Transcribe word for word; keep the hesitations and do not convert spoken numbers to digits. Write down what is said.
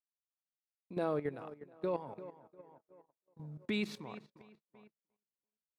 No, you're not. Go home. Be smart.